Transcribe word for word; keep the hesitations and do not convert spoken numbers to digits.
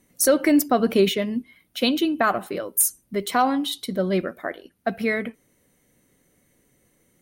Silkin's publication, Changing Battlefields: The Challenge to the Labour Party, appeared